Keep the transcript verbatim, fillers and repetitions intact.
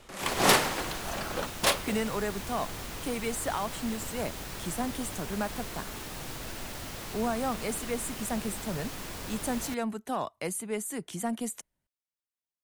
그는 올해부터 케이비에스 아홉 시 뉴스의 기상캐스터를 맡았다. 오하영 에스비에스 기상캐스터는 이천칠 년부터 에스비에스 기상캐스터